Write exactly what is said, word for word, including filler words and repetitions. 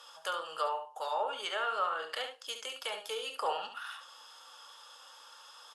tường gỗ cổ gì đó, rồi các chi tiết trang trí cũng